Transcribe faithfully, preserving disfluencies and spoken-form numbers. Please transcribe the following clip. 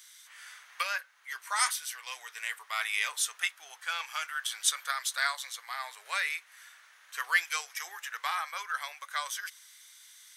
But your prices are lower than everybody else, so people will come hundreds and sometimes thousands of miles away to Ringgold, Georgia to buy a motorhome because there's